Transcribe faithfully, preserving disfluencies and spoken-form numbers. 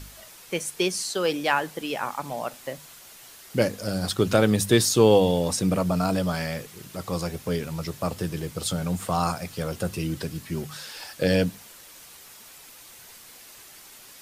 te stesso e gli altri a, a morte. Beh, eh, ascoltare me stesso sembra banale, ma è la cosa che poi la maggior parte delle persone non fa e che in realtà ti aiuta di più. Eh,